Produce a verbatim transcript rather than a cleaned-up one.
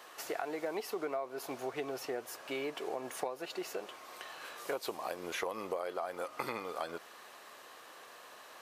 Dass die Anleger nicht so genau wissen, wohin es jetzt geht und vorsichtig sind? Ja, zum einen schon, weil eine, eine